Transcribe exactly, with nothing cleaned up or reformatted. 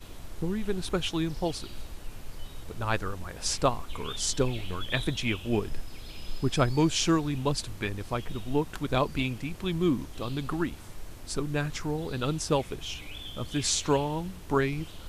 nor even especially impulsive, but neither am I a stock or a stone or an effigy of wood, which I most surely must have been if I could have looked without being deeply moved on the grief, so natural and unselfish, of this strong, brave,